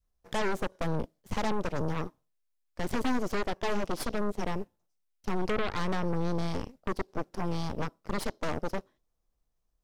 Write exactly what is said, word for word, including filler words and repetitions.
가까이 있었던 사람들은요. 그러니까 세상에서 제일 가까이 하기 싫은 사람 정도로 아나 무인의 고집불통에 막 그러셨대요. 그죠?